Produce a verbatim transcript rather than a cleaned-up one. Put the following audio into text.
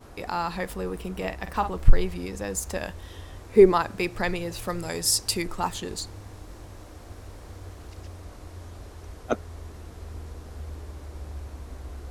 Uh, hopefully we can get a couple of previews as to who might be premiers from those two clashes.